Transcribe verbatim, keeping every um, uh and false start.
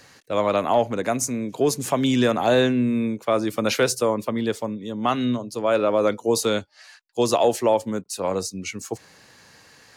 Da waren wir dann auch mit der ganzen großen Familie und allen quasi von der Schwester und Familie von ihrem Mann und so weiter. Da war dann große, große Auflauf mit, oh, das sind bestimmt fünfzig